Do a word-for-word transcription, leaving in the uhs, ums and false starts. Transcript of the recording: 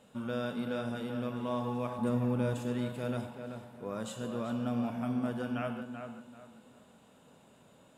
لا إله إلا الله وحده لا شريك له وأشهد أن محمدًا عبده